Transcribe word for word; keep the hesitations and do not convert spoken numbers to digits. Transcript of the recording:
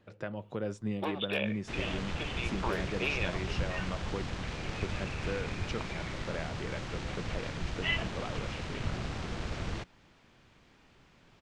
értem, akkor ez lényegében egy minisztériumi szinten egy elismerése annak, hogy, hogy hát csökkennek a reálbérek több, több helyen is, több munkavállalás esetében.